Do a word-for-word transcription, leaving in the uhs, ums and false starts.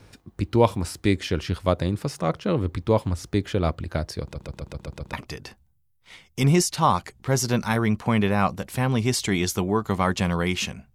פיתוח מספיק של שכבת האינפרסטרקצ'ר ופיתוח מספיק של האפליקציות. In his talk, President Eyring pointed out that family history is the work of our generation.